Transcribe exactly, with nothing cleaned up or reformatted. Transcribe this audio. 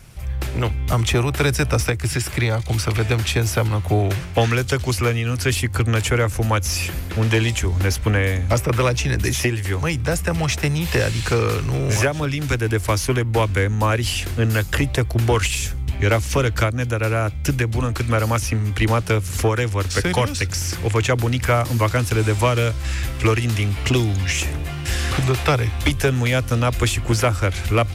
Nu. Am cerut rețeta, stai că se scrie acum să vedem ce înseamnă cu... Omletă cu slăninuță și cârnăciori afumați. Un deliciu, ne spune... Asta de la cine? Deci, Silviu. Măi, de-astea moștenite, adică nu... Zeamă limpede de fasole boabe mari înăcrite cu borș. Era fără carne, dar era atât de bună încât mi-a rămas imprimată forever pe Serios? Cortex. O făcea bunica în vacanțele de vară, florind din Cluj. Cât de tare. Pită înmuiată în apă și cu zahăr, lapte